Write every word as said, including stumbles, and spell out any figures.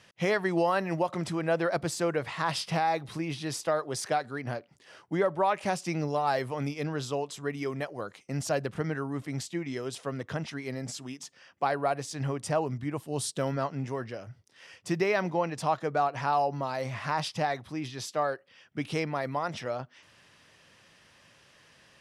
Hey everyone, and welcome to another episode of Hashtag Please Just Start with Scott Greenhut. We are broadcasting live on the End Results Radio Network inside the Perimeter Roofing Studios from the Country Inn and Suites by Radisson Hotel in beautiful Stone Mountain, Georgia. Today I'm going to talk about how my hashtag Please Just Start became my mantra.